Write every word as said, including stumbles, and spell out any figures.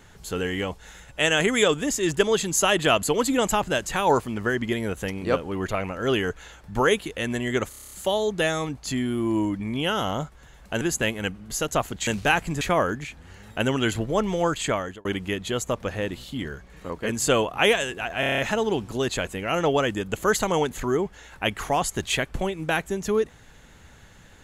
So there you go. And uh, here we go. This is demolition side job. So once you get on top of that tower from the very beginning of the thing yep. that we were talking about earlier, break, and then you're going to fall down to Nya, and this thing, and it sets off a ch and back into charge. And then when there's one more charge, we're going to get just up ahead here. Okay. And so I, I I had a little glitch, I think. I don't know what I did. The first time I went through, I crossed the checkpoint and backed into it.